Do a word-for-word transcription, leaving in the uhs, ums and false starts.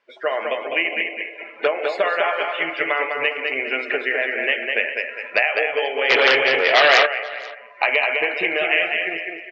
strong, but believe me, don't start out with huge amounts of nicotine just because you're having neck fit. That will go away eventually. All right, I got fifteen minutes.